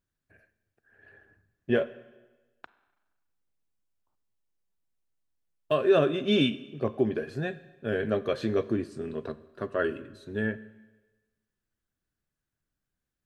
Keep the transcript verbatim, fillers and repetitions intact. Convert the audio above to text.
いや、あ、いや、いいい学校みたいですね。えーなんか進学率のた高いですね。